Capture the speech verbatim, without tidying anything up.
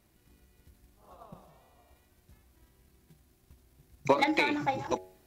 Ilan taon na kayo?